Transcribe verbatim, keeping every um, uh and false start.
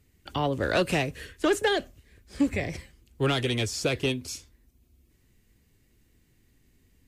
Oliver. Okay. So it's not... Okay. We're not getting a second...